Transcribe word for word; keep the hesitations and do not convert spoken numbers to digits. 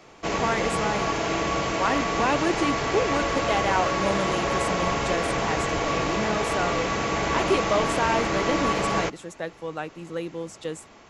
Part is like, why why would you who would put that out normally for someone who just passed away, you know? So I get both sides, but definitely it's kind of disrespectful, like these labels just